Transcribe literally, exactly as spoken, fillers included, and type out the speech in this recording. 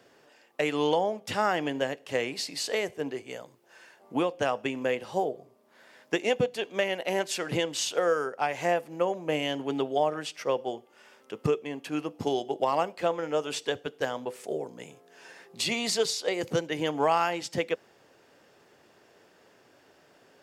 a long time in that case, he saith unto him, wilt thou be made whole? The impotent man answered him, Sir, I have no man when the water is troubled to put me into the pool, but while I'm coming, another steppeth down before me. Jesus saith unto him, Rise, take up